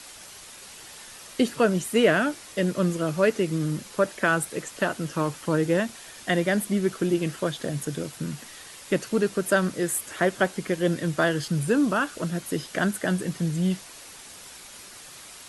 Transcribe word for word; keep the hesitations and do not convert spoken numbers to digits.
Ich freue mich sehr, in unserer heutigen Podcast-Experten-Talk-Folge eine ganz liebe Kollegin vorstellen zu dürfen. Gertrude Kutzam ist Heilpraktikerin im bayerischen Simbach und hat sich ganz, ganz intensiv